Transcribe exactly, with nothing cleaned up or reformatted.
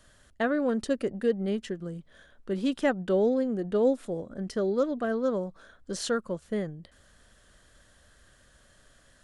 Everyone took it good-naturedly, but he kept doling the doleful until little by little the circle thinned.